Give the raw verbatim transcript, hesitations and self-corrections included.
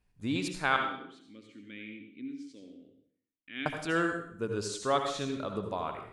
These powers must remain in the soul after the destruction of the body.